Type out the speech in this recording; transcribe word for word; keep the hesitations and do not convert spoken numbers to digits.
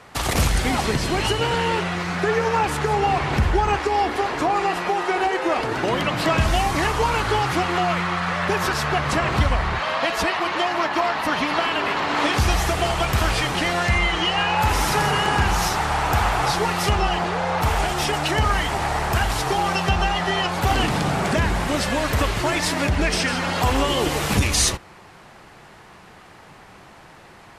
Beasley switching on! The U S go up! What a goal from Carlos Bocanegra! Lloyd will try a long hit. What a goal from Lloyd! This is spectacular! It's hit with no regard for humanity. Is this the moment for Shaqiri? Yes, it is! Switzerland and Shaqiri have scored in the ninetieth minute! That was worth the price of admission alone. Peace.